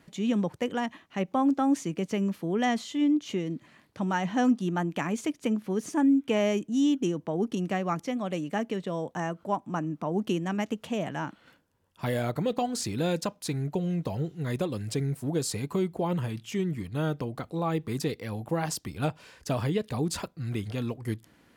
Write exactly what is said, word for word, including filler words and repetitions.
主要目的咧係幫當時嘅政府咧宣傳同埋向移民解釋政府新嘅醫療保健計劃，即係我哋而家叫做誒國民保健啦 Medicare 啦。係啊，咁啊當時咧執政工黨魏德倫政府嘅社區關係專員咧杜格拉比即係 Al Grasby 啦，就喺一九七五年嘅六月